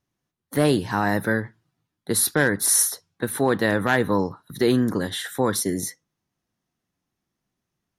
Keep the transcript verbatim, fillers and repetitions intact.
They, however, dispersed before the arrival of the English forces.